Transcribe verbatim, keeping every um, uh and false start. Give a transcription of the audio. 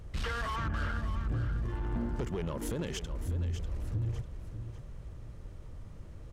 But we're not finished. Not finished.